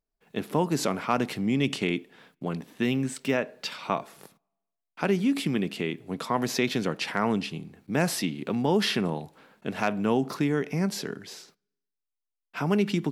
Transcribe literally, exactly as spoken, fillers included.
It focused on how to communicate when things get tough. How do you communicate when conversations are challenging, messy, emotional, and have no clear answers? How many people